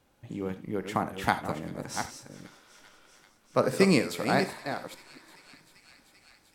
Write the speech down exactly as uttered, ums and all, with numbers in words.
You were you were trying to trap them in this. But the thing is, right?